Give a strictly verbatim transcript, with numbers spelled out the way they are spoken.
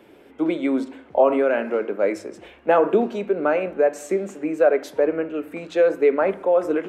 to be used on your Android devices. Now, do keep in mind that since these are experimental features, they might cause a little